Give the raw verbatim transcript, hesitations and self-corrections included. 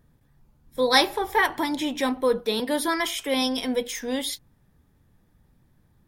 The life of that bungee jumper dangles on a string in the true